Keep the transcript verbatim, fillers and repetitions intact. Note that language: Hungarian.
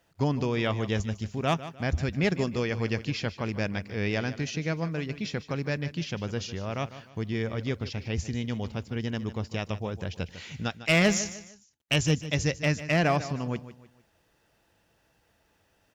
gondolja, hogy ez neki fura, mert hogy miért gondolja, hogy a kisebb kalibernek jelentősége van, mert ugye a kisebb kalibernél kisebb az esély arra, hogy a gyilkosság helyszínén nyomodhatsz, mert ugye nem lukasztja át a holttestet. Na ez, ez, egy, ez, ez, ez erre azt mondom, hogy